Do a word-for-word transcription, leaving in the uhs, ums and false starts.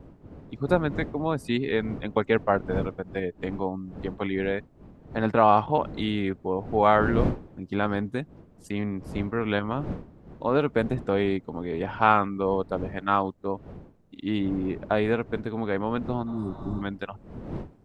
Y justamente como decís, en, en cualquier parte, de repente tengo un tiempo libre en el trabajo y puedo jugarlo tranquilamente, sin, sin problema. O de repente estoy como que viajando, tal vez en auto, y ahí de repente como que hay momentos donde simplemente no.